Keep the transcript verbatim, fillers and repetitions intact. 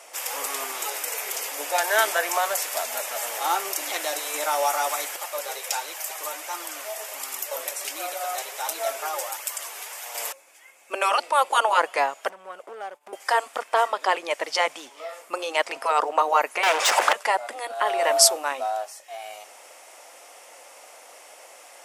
Bukannya dari mana sih Pak? Ah, mungkin ya dari rawa-rawa itu atau dari kali. Kebetulan kan hmm, kompleks ini dekat dari kali dan rawa. Menurut pengakuan warga, penemuan ular bukan pertama kalinya terjadi, mengingat lingkungan rumah warga yang cukup dekat dengan aliran sungai.